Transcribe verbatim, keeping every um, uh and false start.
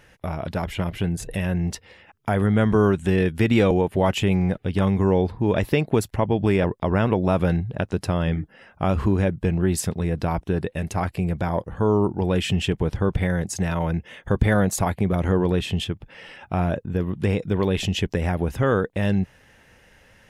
uh, adoption options. And I remember the video of watching a young girl who I think was probably a, around eleven at the time, uh, who had been recently adopted, and talking about her relationship with her parents now, and her parents talking about her relationship, uh, the they, the relationship they have with her. And